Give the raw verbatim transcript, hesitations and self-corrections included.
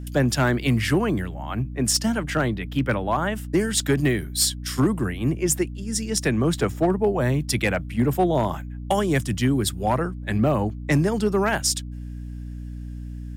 Spend time enjoying your lawn instead of trying to keep it alive? There's good news. TruGreen is the easiest and most affordable way to get a beautiful lawn. All you have to do is water and mow, and they'll do the rest.